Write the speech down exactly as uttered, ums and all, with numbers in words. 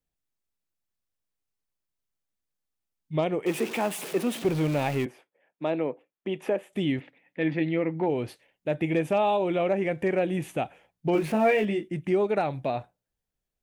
Mano, ese cast, esos personajes, mano, Pizza Steve, el señor Goss, la tigresa voladora gigante realista, Bolsa Belly y Tío Grampa.